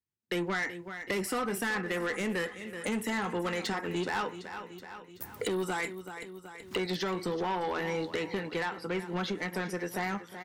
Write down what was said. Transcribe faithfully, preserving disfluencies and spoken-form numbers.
They weren't, they weren't, they saw the sign that they were in the, in town, but when they tried to leave out, it was like, they just drove to the wall and they, they couldn't get out. So basically, once you enter into the town,